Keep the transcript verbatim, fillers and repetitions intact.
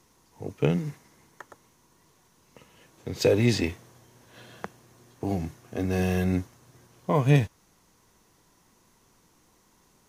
Open. It's that easy. Boom. And then, oh, hey.